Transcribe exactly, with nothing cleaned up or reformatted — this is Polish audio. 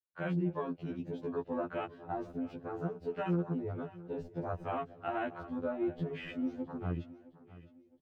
każdej Polki i każdego Polaka, a z tym przekazem, co teraz wykonujemy, to jest praca, a, której część już wykonaliśmy.